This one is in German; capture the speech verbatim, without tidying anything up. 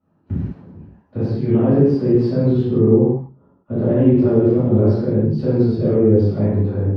Das United States Census Bureau hat einige Teile von Alaska in Census Areas eingeteilt.